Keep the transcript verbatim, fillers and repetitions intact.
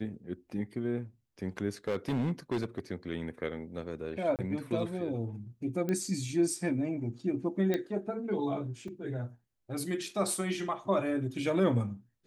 Eu tenho que ler. Tenho que ler esse cara. Tem muita coisa porque eu tenho que ler ainda, cara, na verdade. Cara, Tem muita eu tava, filosofia. eu tava esses dias relendo aqui, eu tô com ele aqui até do meu lado, deixa eu pegar. As Meditações de Marco Aurélio, tu já leu, mano?